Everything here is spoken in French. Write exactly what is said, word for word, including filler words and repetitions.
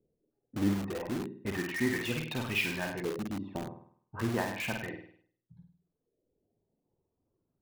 L'idée est de tuer le directeur régional de la division, Ryan Chappell.